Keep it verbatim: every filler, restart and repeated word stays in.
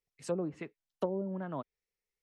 Eso lo hice todo en una noche.